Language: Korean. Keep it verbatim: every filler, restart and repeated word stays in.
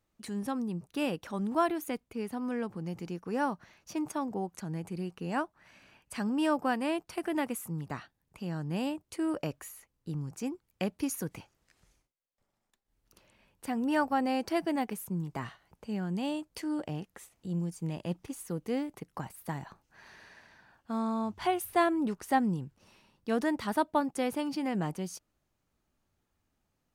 준섭님께 견과류 세트 선물로 보내드리고요. 신청곡 전해드릴게요. 장미여관에 퇴근하겠습니다. 태연의 투 엑스, 이무진, 에피소드. 장미여관에 퇴근하겠습니다. 태연의 투 엑스, 이무진의 에피소드 듣고 왔어요. 어, 팔삼육삼 님, 여든다섯 번째 생신을 맞을 시